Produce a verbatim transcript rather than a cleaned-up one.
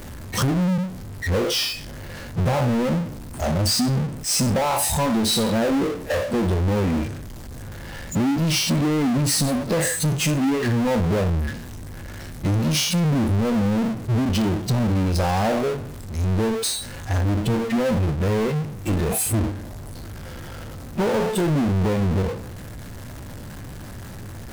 Prune, Rutsch, Bamon, Amassine, si bas franc de Soreille, et peu de Molle. Les distillés lui sont particulièrement bonnes. Les distillés nommés, budget tendrisable, lingots, avec plein de baies et de fruits. Pour obtenir une bonne